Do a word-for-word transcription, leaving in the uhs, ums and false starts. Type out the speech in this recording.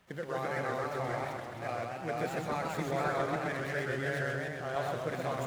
Give it Ryan all the time. Uh, with this epoxy water, we penetrate in there. I also put it on